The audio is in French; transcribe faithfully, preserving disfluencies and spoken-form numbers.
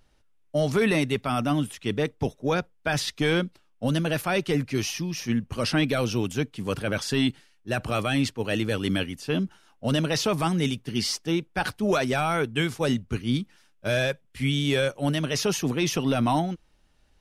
On veut l'indépendance du Québec. Pourquoi? Parce que on aimerait faire quelques sous sur le prochain gazoduc qui va traverser la province pour aller vers les Maritimes. On aimerait ça vendre l'électricité partout ailleurs, deux fois le prix. Euh, puis, euh, on aimerait ça s'ouvrir sur le monde.